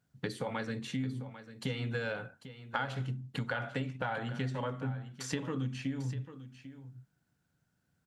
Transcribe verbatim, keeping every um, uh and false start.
pessoal mais antigo, pessoal mais antigo que, ainda, que ainda acha que, que o cara tem que estar ali, que ele só vai ser produtivo, ser produtivo